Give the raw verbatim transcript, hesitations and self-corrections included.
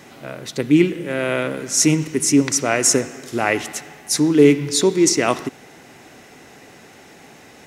äh, stabil äh, sind bzw. leicht zulegen, so wie es ja auch die